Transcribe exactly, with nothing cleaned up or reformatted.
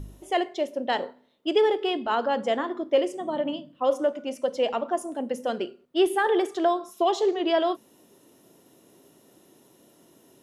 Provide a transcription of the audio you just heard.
Select చేస్తుంటారు. ఇదివరకే బాగా జనాలకు తెలిసిన వారిని హౌస్ లోకి తీసుకొచ్చే అవకాశం కనిపిస్తోంది. ఈసారి లిస్టులో సోషల్ మీడియాలో